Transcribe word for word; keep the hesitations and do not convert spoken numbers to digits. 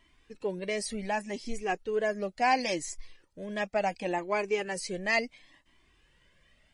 el Congreso y las legislaturas locales, una para que la Guardia Nacional